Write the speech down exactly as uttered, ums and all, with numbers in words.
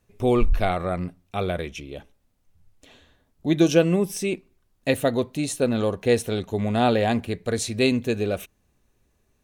Paul Carran alla regia. Guido Giannuzzi è fagottista nell'orchestra del Comunale e anche presidente della